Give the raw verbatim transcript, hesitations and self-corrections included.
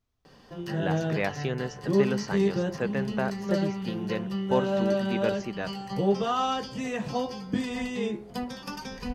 Las creaciones de los años setenta se distinguen por su diversidad.